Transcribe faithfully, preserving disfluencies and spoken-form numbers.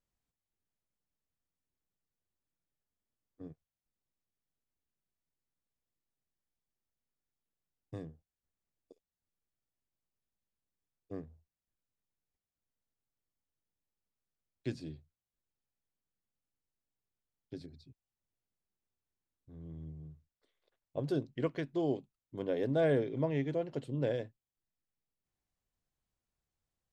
음, 음, 음. 그지, 그지, 그지. 음. 아무튼 이렇게 또 뭐냐 옛날 음악 얘기도 하니까 좋네.